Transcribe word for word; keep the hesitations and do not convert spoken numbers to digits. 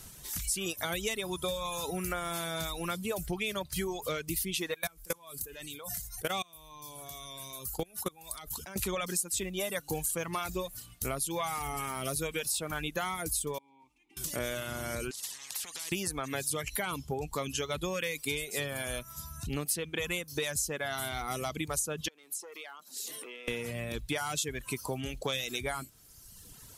Sì, uh, ieri ho avuto un, uh, un avvio un pochino più uh, difficile delle altre volte, Danilo, però uh, comunque con, anche con la prestazione di ieri ha confermato la sua, la sua personalità, il suo, uh, il suo carisma in mezzo al campo. Comunque è un giocatore che eh, non sembrerebbe essere alla prima stagione in Serie A, e piace perché comunque è elegante,